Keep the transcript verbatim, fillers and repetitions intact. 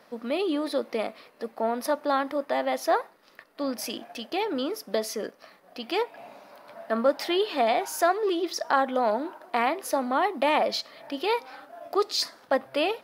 रूप में यूज़ होते हैं। तो कौन सा प्लांट होता है वैसा? तुलसी, ठीक है, मीन्स बेसिल, ठीक है। नंबर थ्री है some leaves are long and some are dash, ठीक है, कुछ पत्ते